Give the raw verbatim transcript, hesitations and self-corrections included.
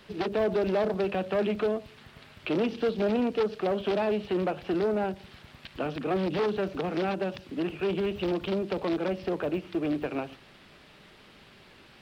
de todo el orbe católico que en estos momentos clausuráis en Barcelona las grandiosas jornadas del trigésimo quinto Congreso Eucarístico Internacional.